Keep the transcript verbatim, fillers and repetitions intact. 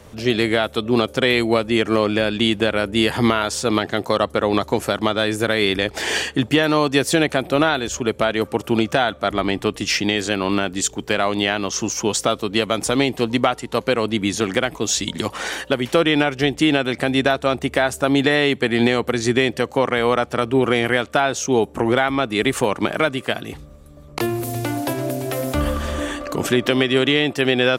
Oggi legato ad una tregua, a dirlo il leader di Hamas, manca ancora però una conferma da Israele. Il piano di azione cantonale sulle pari opportunità, il Parlamento ticinese non discuterà ogni anno sul suo stato di avanzamento, il dibattito ha però diviso il Gran Consiglio. La vittoria in Argentina del candidato anticasta Milei, per il neopresidente occorre ora tradurre in realtà il suo programma di riforme radicali. Il conflitto in Medio Oriente viene dato